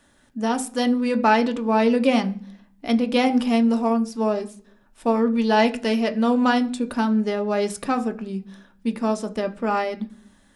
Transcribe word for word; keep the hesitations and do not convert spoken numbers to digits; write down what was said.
Thus then we abided a while again, and again came the horn's voice, for belike they had no mind to come their ways covertly, because of their pride.